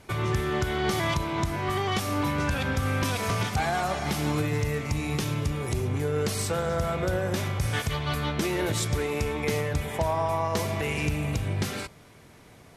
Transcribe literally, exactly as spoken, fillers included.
I'll be with you in your summer, winter, spring, and fall days.